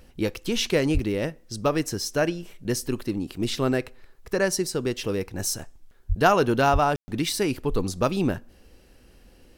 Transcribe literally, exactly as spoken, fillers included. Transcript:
Jak těžké někdy je zbavit se starých, destruktivních myšlenek, které si v sobě člověk nese. Dále dodává, že když se jich potom zbavíme,